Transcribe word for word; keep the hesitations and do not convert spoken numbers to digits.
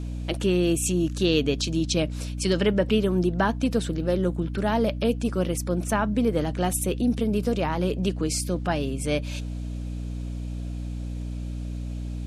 che si chiede, ci dice, si dovrebbe aprire un dibattito sul livello culturale etico e responsabile della classe imprenditoriale di questo paese.